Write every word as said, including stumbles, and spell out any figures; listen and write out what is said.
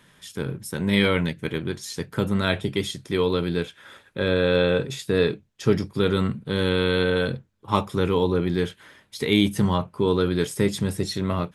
İşte mesela neye örnek verebiliriz? İşte kadın erkek eşitliği olabilir. Ee, işte çocukların e, hakları olabilir. İşte eğitim hakkı olabilir. Seçme seçilme hakkı.